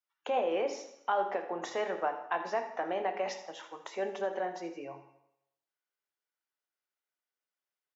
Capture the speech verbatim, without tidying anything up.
Què és el que conserven exactament aquestes funcions de transició?